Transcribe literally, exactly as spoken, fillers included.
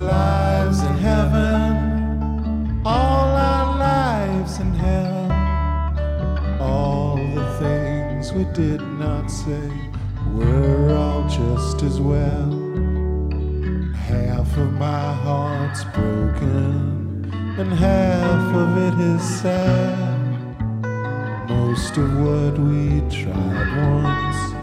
Lives in heaven, all our lives in hell, all the things we did not say were all just as well. Half of my heart's broken and half of it is sad. Most of what we tried once